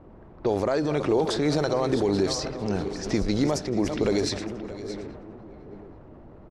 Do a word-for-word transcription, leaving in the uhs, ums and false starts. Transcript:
Το βράδυ των εκλογών ξεκίνησαν να κάνουν αντιπολίτευση. Ναι. Στη δική μας την κουλτούρα και